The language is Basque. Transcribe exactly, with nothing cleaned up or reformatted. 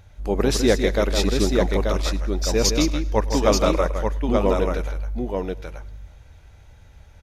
Pobreziak ekarri zituen kanpotarrak, zehazki Portugaldarrak muga honetara.